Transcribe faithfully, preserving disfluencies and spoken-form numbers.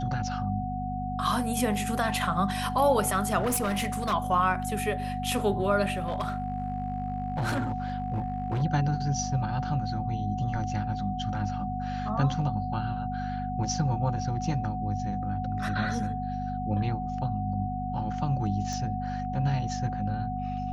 猪大肠。啊、哦，你喜欢吃猪大肠？哦，我想起来，我喜欢吃猪脑花，就是吃火锅的时候。哦，我我一般都是吃麻辣烫的时候会一定要加那种猪大肠，哦、但猪脑花我吃火锅的时候见到过这个东西，但是我没有放过。哦，放过一次，但那一次可能